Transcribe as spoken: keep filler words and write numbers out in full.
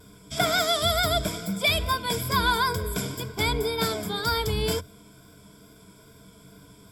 Jacob and Sons, depending on